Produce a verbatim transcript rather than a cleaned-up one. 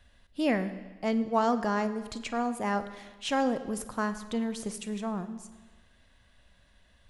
Here, and while Guy lifted Charles out, Charlotte was clasped in her sister's arms.